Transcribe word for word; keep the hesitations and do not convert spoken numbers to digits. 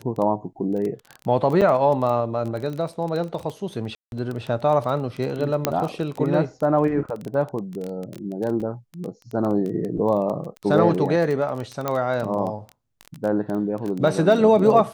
طبعا في الكلية. ما هو طبيعي اه ما, ما المجال ده اصلا هو مجال تخصصي، مش هتدر- مش هتعرف عنه شيء غير لما لا، تخش في الكلية. ناس ثانوي كانت بتاخد آه، المجال ده، بس ثانوي اللي هو ثانوي تجاري يعني. تجاري بقى مش ثانوي عام اه اه ده اللي كان بياخد بس المجال ده اللي ده هو بيقف بيقف